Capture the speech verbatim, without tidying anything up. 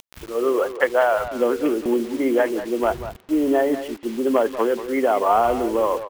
ကျွန်တော်တို့အထက်ကပြည်တော်စုကိုကြီးတွေကနေဒီမှာပြည်နိုင်ချီပြီးတော့ဆောင်ရွက်ပေးတာပါလို့တော့